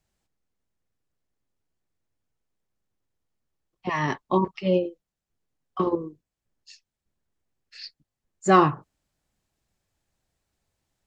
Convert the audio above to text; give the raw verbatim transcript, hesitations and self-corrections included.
À, ok. Ừ. Rồi.